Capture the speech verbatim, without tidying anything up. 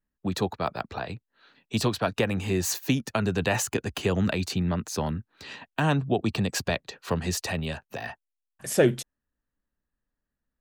we talk about that play. He talks about getting his feet under the desk at the kiln eighteen months on, and what we can expect from his tenure there. So